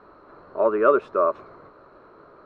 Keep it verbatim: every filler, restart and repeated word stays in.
all the other stuff.